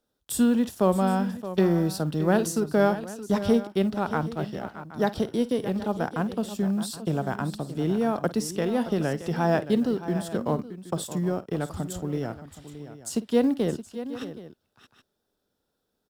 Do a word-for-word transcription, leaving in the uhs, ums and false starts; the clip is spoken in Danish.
tydeligt for mig, øh, som det jo altid gør. Jeg kan ikke ændre andre her. Jeg kan ikke ændre, hvad andre synes, eller hvad andre vælger, og det skal jeg heller ikke. Det har jeg intet ønske om at styre eller kontrollere. Til gengæld